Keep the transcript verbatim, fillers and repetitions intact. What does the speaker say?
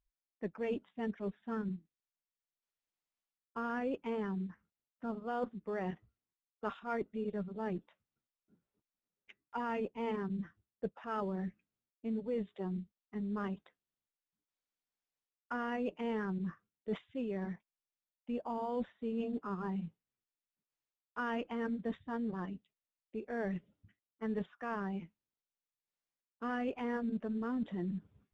the great central sun. I am the love breath, the heartbeat of light. I am the power in wisdom and might. I am the seer, the all-seeing eye. I am the sunlight, the earth, and the sky. I am the mountain,